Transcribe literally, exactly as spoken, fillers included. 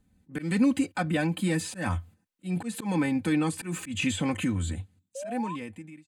Benvenuti a Bianchi S A. In questo momento i nostri uffici sono chiusi. Saremo lieti di